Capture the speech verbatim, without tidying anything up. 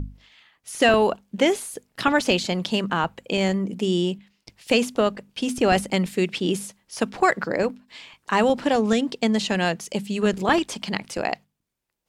So this conversation came up in the Facebook P C O S and Food Peace support group. I will put a link in the show notes if you would like to connect to it.